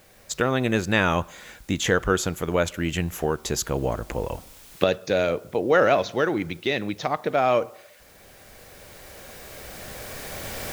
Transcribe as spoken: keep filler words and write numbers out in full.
Sterling is now the chairperson for the West Region for Tisco Water Polo. But uh, but where else? Where do we begin? We talked about